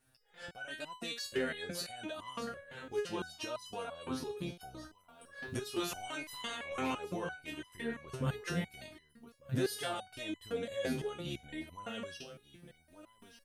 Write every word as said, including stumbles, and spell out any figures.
But I got the experience and honor, which was just what I was looking for. This was one time when my work interfered with my drinking. This job came to an end one evening when I was one evening when I was